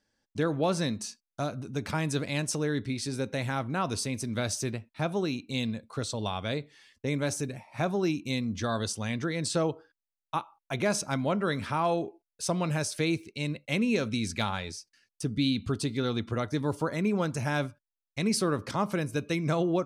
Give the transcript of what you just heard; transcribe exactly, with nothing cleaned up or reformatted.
there wasn't uh, the kinds of ancillary pieces that they have now. The Saints invested heavily in Chris Olave. They invested heavily in Jarvis Landry. And so I, I guess I'm wondering how someone has faith in any of these guys to be particularly productive, or for anyone to have any sort of confidence that they know what